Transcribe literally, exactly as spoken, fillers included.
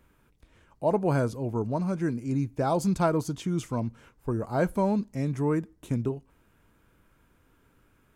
Audible has over one hundred eighty thousand titles to choose from for your iPhone, Android, Kindle,